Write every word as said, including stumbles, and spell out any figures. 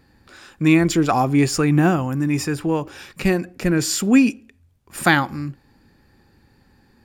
And the answer is obviously no. And then he says, well, can can a sweet fountain